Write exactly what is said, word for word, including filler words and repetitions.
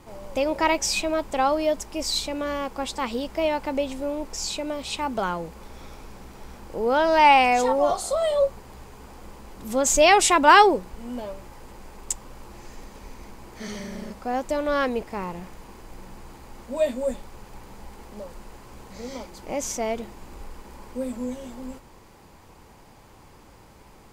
Tem um cara que se chama Troll e outro que se chama Costa Rica, e eu acabei de ver um que se chama Xablau. Olé, Xablau o... sou eu. Você é o Xablau? Não. Qual é o teu nome, cara? Ué, ué. Não. Não. É sério. Ué, ué, ué.